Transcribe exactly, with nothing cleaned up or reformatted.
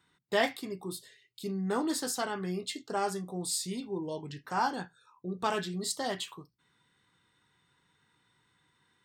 técnicos que não necessariamente trazem consigo, logo de cara, um paradigma estético.